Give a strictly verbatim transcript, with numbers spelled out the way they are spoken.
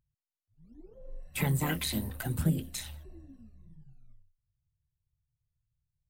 Transaction complete.